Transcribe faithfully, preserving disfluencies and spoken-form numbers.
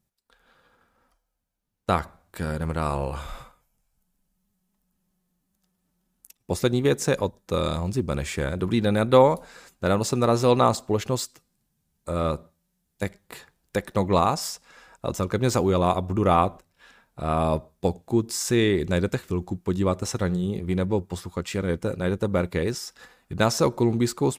Tak, jdeme dál. Poslední věc je od Honzy Beneše. Dobrý den, Jardo. Nedávno jsem narazil na společnost uh, Tech, Technoglass. Celkem mě zaujala a budu rád, uh, pokud si najdete chvilku, podíváte se na ní, vy nebo posluchači a najdete, najdete Bearcase. Jedná se o kolumbijskou